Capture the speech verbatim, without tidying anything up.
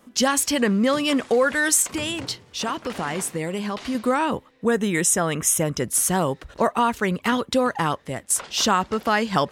Just hit a million orders stage? Shopify's there to help you grow. Whether you're selling scented soap or offering outdoor outfits, Shopify helps